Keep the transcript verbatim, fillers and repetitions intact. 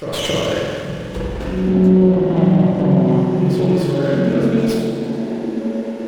Let's try it.